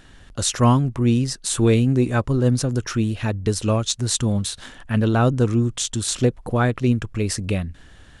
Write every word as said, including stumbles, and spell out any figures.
A strong breeze swaying the upper limbs of the tree had dislodged the stones and allowed the roots to slip quietly into place again.